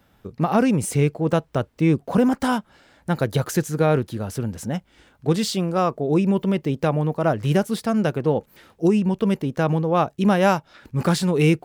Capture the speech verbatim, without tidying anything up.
まあ、ある意味成功だったっていう、これまたなんか逆説がある気がするんですね。ご自身がこう追い求めていたものから離脱したんだけど、追い求めていたものは今や昔の栄